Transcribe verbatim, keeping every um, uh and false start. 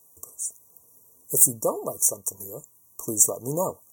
If you don't like something here, please let me know.